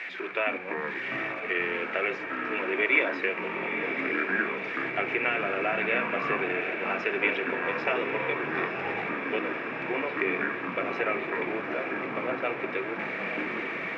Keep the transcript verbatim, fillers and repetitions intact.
disfrutar, ¿no? Eh, tal vez uno debería hacerlo, ¿no? Al final, a la larga, va a ser, eh, va a ser bien recompensado. ¿Por qué? Porque, bueno, uno que va a hacer algo que te gusta, cuando haces algo que te gusta,